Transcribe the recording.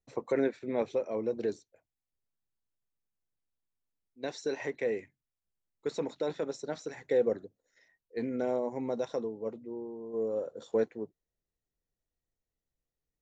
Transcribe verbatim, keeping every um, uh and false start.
فكرني في فيلم أفلا- أولاد رزق. نفس الحكاية، قصة مختلفة بس نفس الحكاية برضو. إن هم دخلوا برضو إخوات